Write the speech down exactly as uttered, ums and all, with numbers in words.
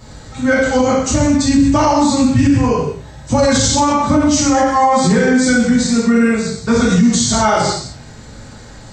create over twenty thousand people for a small country like ours here in Saint Vincent and Grenadines. That's a huge task.